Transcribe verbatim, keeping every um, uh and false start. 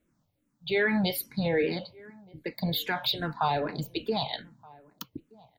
During this period, the construction of highways began.